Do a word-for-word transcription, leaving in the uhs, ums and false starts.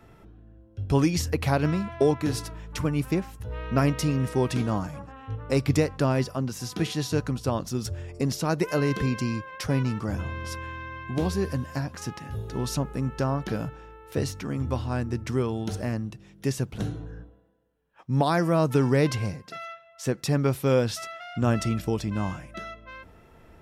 Police Academy, August twenty-fifth, nineteen forty-nine. A cadet dies under suspicious circumstances inside the L A P D training grounds. Was it an accident or something darker festering behind the drills and discipline? Myra the Redhead, September first, nineteen forty-nine.